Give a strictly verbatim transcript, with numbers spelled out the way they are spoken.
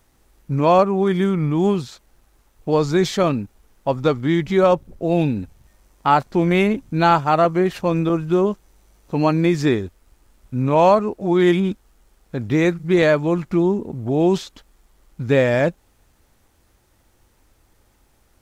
nor will you lose possession of the beauty of own. আর তুমি না হারাবে সৌন্দর্য তোমার নিজের। Nor will death be able to boast that